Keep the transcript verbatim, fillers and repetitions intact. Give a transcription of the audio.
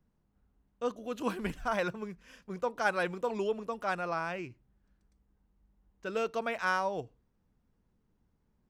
เออกูก็ช่วยไม่ได้แล้วมึงมึงต้องการอะไรมึงต้องรู้ว่ามึงต้องการอะไรจะเลิกก็ไม่เอา